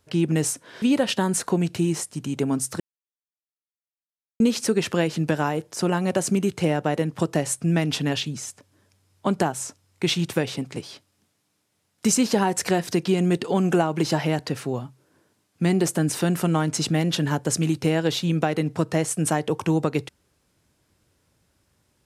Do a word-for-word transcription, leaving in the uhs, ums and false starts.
Ergebnis. Widerstandskomitees, die die Demonstranten nicht zu Gesprächen bereit, solange das Militär bei den Protesten Menschen erschießt. Und das geschieht wöchentlich. Die Sicherheitskräfte gehen mit unglaublicher Härte vor. Mindestens fünfundneunzig Menschen hat das Militärregime bei den Protesten seit Oktober getötet.